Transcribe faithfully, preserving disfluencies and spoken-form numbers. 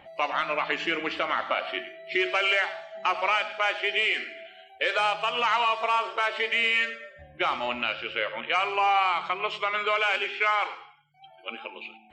طبعا راح يصير مجتمع فاسد. شي يطلع أفراد فاسدين، إذا طلعوا أفراد فاسدين قاموا الناس يصيحون يا الله خلصنا من ذولا أهل الشر. وين يخلصون؟